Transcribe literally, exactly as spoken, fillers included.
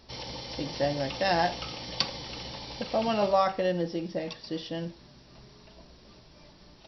zigzag like that. If I want to lock it in a zigzag position,